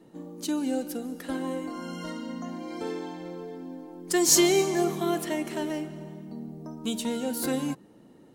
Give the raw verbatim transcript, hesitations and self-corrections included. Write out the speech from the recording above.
就要走开，真心的花才开，你却要随